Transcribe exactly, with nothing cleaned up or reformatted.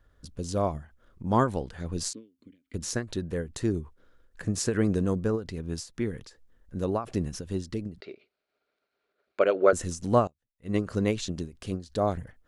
was bizarre, marveled how his soul could have consented thereto, considering the nobility of his spirit and the loftiness of his dignity. But it was his love and inclination to the king's daughter